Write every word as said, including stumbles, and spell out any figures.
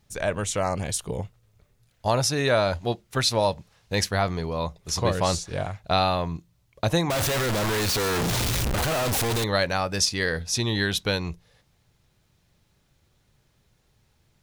It's at Mercer Island High School. Honestly, uh, well, first of all, thanks for having me, Will. This will be fun. Yeah. Um, I think my favorite memories are, are kind of unfolding right now this year. Senior year's been